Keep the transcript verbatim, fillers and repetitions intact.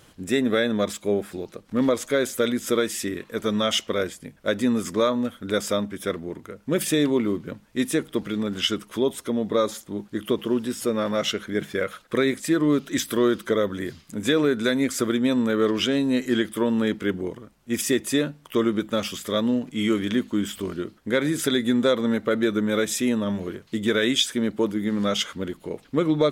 День военно-морского флота. Мы морская столица России. Это наш праздник. Один из главных для Санкт-Петербурга. Мы все его любим. И те, кто принадлежит к флотскому братству, и кто трудится на наших верфях, проектирует и строит корабли, делает для них современное вооружение и электронные приборы. И все те, кто любит нашу страну и ее великую историю, гордится легендарными победами России на море и героическими подвигами наших моряков. Мы глубоко